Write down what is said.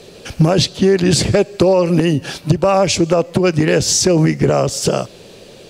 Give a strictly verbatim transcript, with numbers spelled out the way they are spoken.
mas que eles retornem debaixo da tua direção e graça.